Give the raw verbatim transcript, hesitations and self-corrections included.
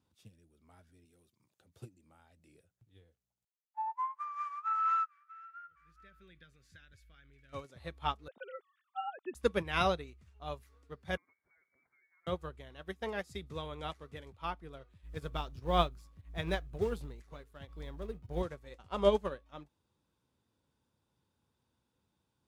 Shit, it was my video. It was completely my idea. Yeah. This definitely doesn't satisfy me, though, as a hip-hop. It's the banality of repetitive over again. Everything I see blowing up or getting popular is about drugs, and that bores me, quite frankly. I'm really bored of it. I'm over it. I'm